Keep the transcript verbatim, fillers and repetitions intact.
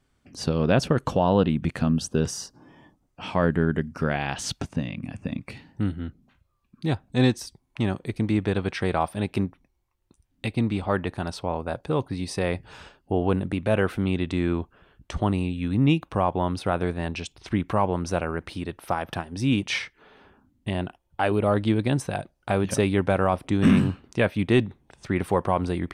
So that's where quality becomes this harder to grasp thing, I think. Mm-hmm. Yeah. And it's, you know, it can be a bit of a trade-off, and it can, it can be hard to kind of swallow that pill, because you say, well, wouldn't it be better for me to do twenty unique problems rather than just three problems that are repeated five times each? And I would argue against that. I would yeah. say you're better off doing, yeah, if you did three to four problems that you